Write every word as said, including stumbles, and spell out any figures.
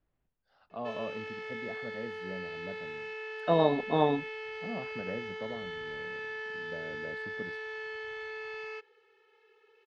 آه، آه، أنتِ بتحبي أحمد عز يعني عامةً يعني. آه، آه. آه، أحمد عز طبعًا ده ده super